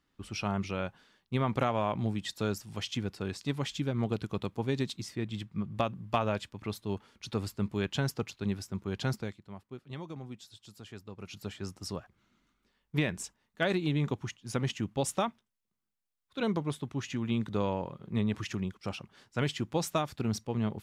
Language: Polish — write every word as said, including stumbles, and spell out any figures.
Usłyszałem, że nie mam prawa mówić, co jest właściwe, co jest niewłaściwe, mogę tylko to powiedzieć i stwierdzić, badać po prostu, czy to występuje często, czy to nie występuje często, jaki to ma wpływ. Nie mogę mówić, czy coś jest dobre, czy coś jest złe. Więc Kyrie Irving opuści- zamieścił posta, w którym po prostu puścił link do... Nie, nie puścił linku, przepraszam. Zamieścił posta, w którym wspomniał